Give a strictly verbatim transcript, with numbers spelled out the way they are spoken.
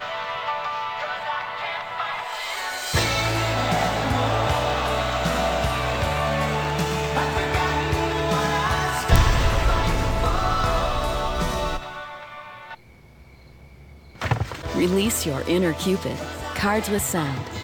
Release your inner Cupid. Cards with Sound.